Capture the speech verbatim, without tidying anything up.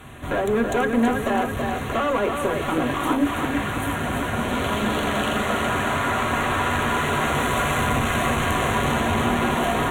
And it's dark enough that starlights are coming on.